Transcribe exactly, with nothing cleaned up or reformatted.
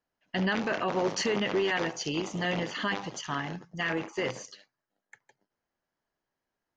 A number of alternate realities, known as hypertime, now exist.